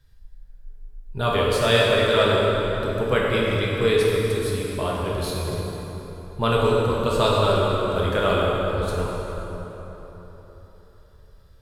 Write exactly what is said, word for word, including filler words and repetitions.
నా వ్యవసాయ పరికరాలు తుప్పుపట్టి విరిగిపోయే స్థితి చూసి బాధ అనిపిస్తుంది. మనకు కొత్త సాధనాలు, పరికరాలు అవసరం.